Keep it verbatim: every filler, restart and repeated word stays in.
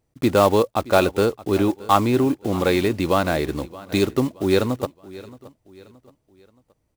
പിതാവ് അക്കാലത്ത് ഒരു അമീറുൽ ഉംറയിലെ ദിവാനായിരുന്നു. തീർത്തും ഉയർന്ന